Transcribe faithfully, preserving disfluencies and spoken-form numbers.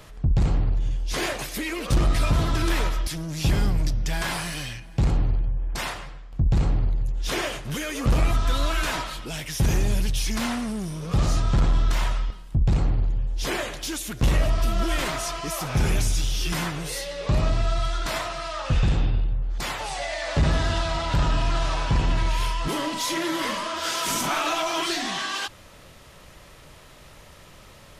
Feel too cold to live, too young to die. Will you walk the line like it's there to choose? Just forget the wins, it's the best to use. Won't you follow me?